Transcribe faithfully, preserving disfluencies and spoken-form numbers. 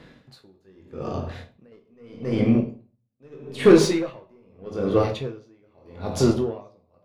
出这个那那那一幕，那个确实是一个好电影，我只能说它确实是一个好电影，它制作啊什么